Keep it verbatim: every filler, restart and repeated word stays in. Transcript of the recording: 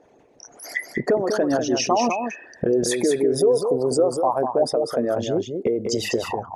Et comme votre énergie change, ce que les autres vous offrent en réponse à votre énergie est différent.